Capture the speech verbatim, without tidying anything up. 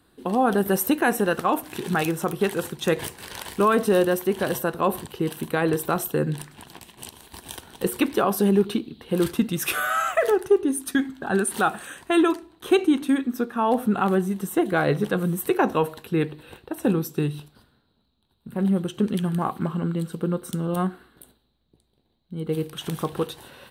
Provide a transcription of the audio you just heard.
Oh, das, der Sticker ist ja da drauf geklebt. Mike, das habe ich jetzt erst gecheckt. Leute, der Sticker ist da drauf geklebt. Wie geil ist das denn? Es gibt ja auch so Hello, Hello Titties. Hello Titties Tüten, alles klar. Hello Kitty Tüten zu kaufen. Aber sie, das ist ja geil. Sie hat einfach einen Sticker drauf geklebt. Das ist ja lustig. Den kann ich mir bestimmt nicht nochmal abmachen, um den zu benutzen, oder? Nee, der geht bestimmt kaputt.